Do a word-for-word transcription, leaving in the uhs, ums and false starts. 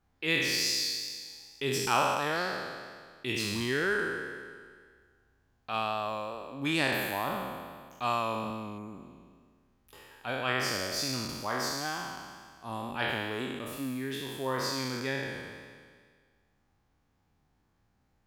It's it's out there. It's weird. Uh, we had fun. Um, I, like I said, I've seen him twice now. Um, I can wait a few years before I see him again.